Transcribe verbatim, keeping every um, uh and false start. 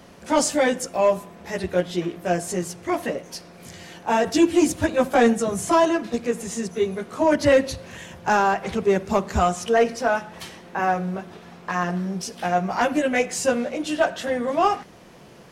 Crossroads of pedagogy versus profit. Uh, do please put your phones on silent because this is being recorded. Uh, it'll be a podcast later. Um, and um, I'm going to make some introductory remarks.